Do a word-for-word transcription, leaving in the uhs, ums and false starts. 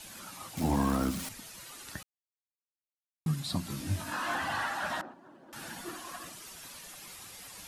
or uh, something.